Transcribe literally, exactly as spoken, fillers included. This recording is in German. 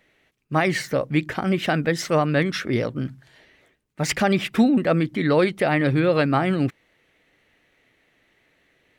Meister, wie kann ich ein besserer Mensch werden? Was kann ich tun, damit die Leute eine höhere Meinung